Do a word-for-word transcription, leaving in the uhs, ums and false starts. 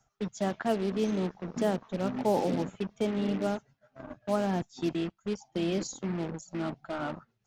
Icya kabiri ni ukubyatura ko ubufite niba warakiriye Kristo Yesu mu buzima bwawe